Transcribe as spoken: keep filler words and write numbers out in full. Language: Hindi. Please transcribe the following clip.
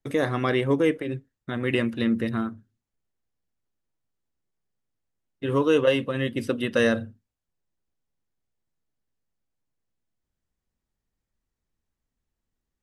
तो क्या हमारी हो गई फिर? हाँ, मीडियम फ्लेम पे, हाँ। फिर हो गई भाई पनीर की सब्जी तैयार।